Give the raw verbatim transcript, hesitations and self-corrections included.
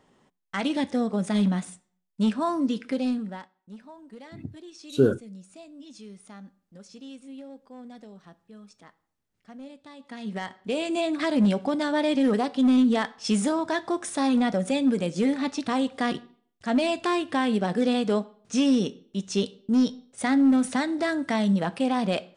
ありがとうございます。日本陸連は日本グランプリシリーズにせんにじゅうさんのシリーズ要項などを発表した。加盟大会は例年春に行われる織田記念や静岡国際など全部でじゅうはちたいかい。加盟大会はグレード ジーいち、に、さんのさんだんかいに分けられ、